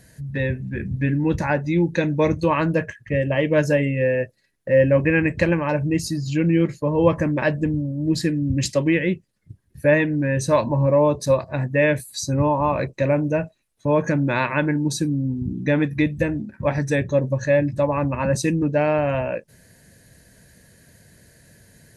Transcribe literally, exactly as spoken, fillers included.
ب- ب- بالمتعة دي. وكان برضو عندك لعيبة زي آه، آه، لو جينا نتكلم على فينيسيوس جونيور، فهو كان مقدم موسم مش طبيعي، فاهم؟ آه، سواء مهارات، سواء أهداف، صناعة، الكلام ده. فهو كان عامل موسم جامد جدا. واحد زي كارفاخال طبعا على سنه ده